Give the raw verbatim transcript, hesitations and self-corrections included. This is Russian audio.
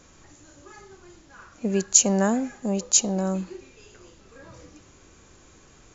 ветчина ветчина